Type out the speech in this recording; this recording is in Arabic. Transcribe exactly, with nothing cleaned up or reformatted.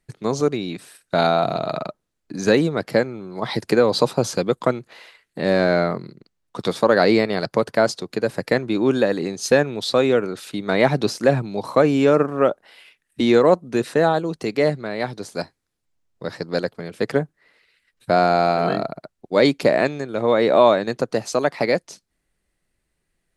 نظري ف زي ما كان واحد كده وصفها سابقا. آم، كنت بتفرج عليه يعني على بودكاست وكده، فكان بيقول الإنسان مسير فيما يحدث له، مخير في رد فعله تجاه ما يحدث له. واخد بالك من الفكرة؟ ف تمام. واي كأن اللي هو ايه اه ان انت بتحصل لك حاجات